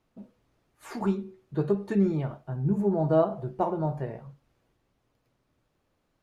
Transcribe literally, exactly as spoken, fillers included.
Fourie doit obtenir un nouveau mandat de parlementaire.